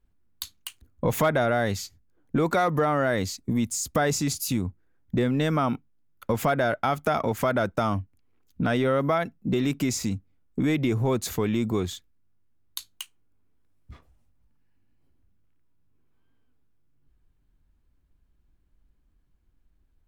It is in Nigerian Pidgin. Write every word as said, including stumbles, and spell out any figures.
Ofada rice, local brown rice with spicy stew. Dem name am Ofada after Ofada town. Na Yoruba delicacy wey dey hot for Lagos.